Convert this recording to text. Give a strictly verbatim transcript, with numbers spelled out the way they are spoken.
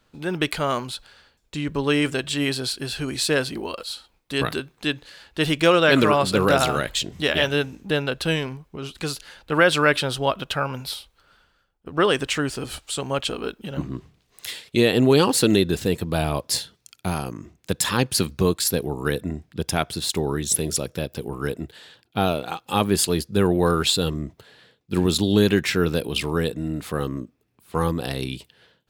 then it becomes, do you believe that Jesus is who he says he was? Did right. did, did did he go to that and cross the, the and resurrection? Yeah, yeah, and then then the tomb was, because the resurrection is what determines really the truth of so much of it, you know. Mm-hmm. Yeah, and we also need to think about um, the types of books that were written, the types of stories, things like that that were written. Uh, obviously, there were some. There was literature that was written from from a